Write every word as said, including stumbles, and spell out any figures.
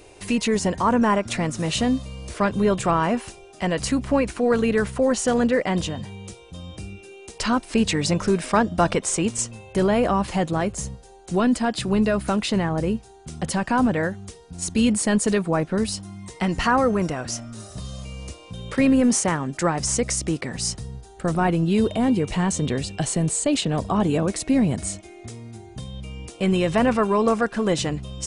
Features an automatic transmission, front-wheel drive, and a two point four liter four-cylinder engine. Top features include front bucket seats, delay-off headlights, one-touch window functionality, a tachometer, speed-sensitive wipers, and power windows. Premium sound drives six speakers, providing you and your passengers a sensational audio experience. In the event of a rollover collision,